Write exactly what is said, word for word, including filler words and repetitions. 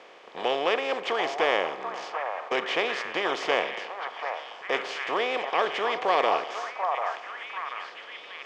Millennium Tree Stands, the Chase Deer Set, Extreme Archery Products,